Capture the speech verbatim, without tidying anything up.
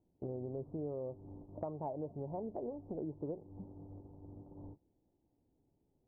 You know, you may feel some tightness in your hands, but you'll get used to it.